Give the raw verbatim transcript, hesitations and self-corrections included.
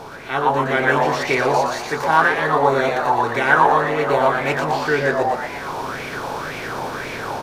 averaging by major scales, staccato on the way up and legato on the way down, making sure that the